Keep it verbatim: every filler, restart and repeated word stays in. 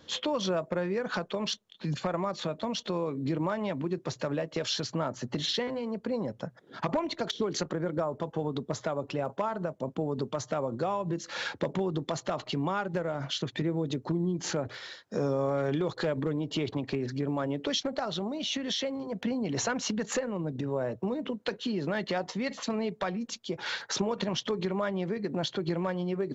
тоже опроверг о том, что, информацию о том, что Германия будет поставлять эф шестнадцать. Решение не принято. А помните, как Шольц опровергал по поводу поставок Леопарда, по поводу поставок Гаубиц, по поводу поставки Мардера, что в переводе куница, э, легкая бронетехника из Германии. Точно так же. Мы еще решение не приняли. Сам себе цену набивает. Мы тут такие, знаете, ответственные политики. Смотрим, что Германии выгодно, что Германии не выгодно.